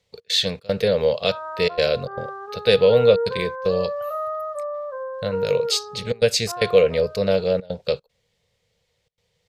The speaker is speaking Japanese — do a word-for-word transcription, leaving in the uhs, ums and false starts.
瞬間っていうのもあって、あの、例えば音楽で言うと、なんだろう、自分が小さい頃に大人がなんか、